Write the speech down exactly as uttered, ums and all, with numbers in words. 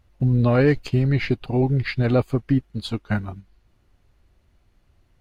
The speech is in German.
Um neue chemische Drogen schneller verbieten zu können.